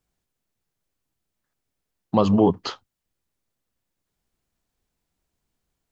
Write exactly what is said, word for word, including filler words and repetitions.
مظبوط.